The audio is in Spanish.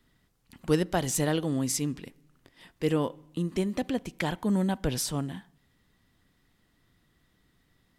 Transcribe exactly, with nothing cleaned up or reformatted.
Puede parecer algo muy simple, pero intenta platicar con una persona